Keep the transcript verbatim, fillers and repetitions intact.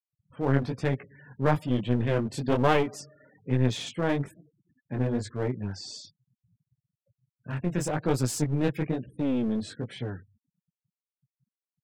for him to take refuge in him, to delight in his strength and in his greatness. I think this echoes a significant theme in Scripture.